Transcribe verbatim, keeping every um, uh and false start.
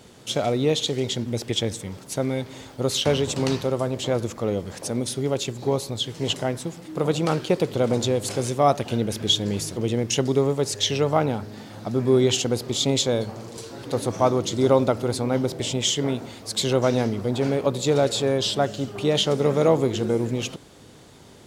Ale jeszcze większym bezpieczeństwem. Chcemy rozszerzyć monitorowanie przejazdów kolejowych. Chcemy wsłuchiwać się w głos naszych mieszkańców. Prowadzimy ankietę, która będzie wskazywała takie niebezpieczne miejsca. Będziemy przebudowywać skrzyżowania, aby były jeszcze bezpieczniejsze. To, co padło, czyli ronda, które są najbezpieczniejszymi skrzyżowaniami. Będziemy oddzielać szlaki piesze od rowerowych, żeby również